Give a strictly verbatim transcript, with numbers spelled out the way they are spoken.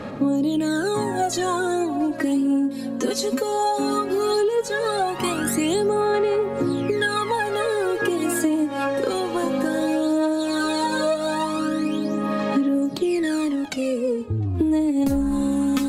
और ना जाऊं कहीं तुझको भूल जाऊं, कैसे माने ना माना कैसे तो बता। रुके ना रुके नैना